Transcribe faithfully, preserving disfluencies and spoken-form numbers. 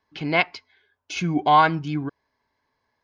connect to on the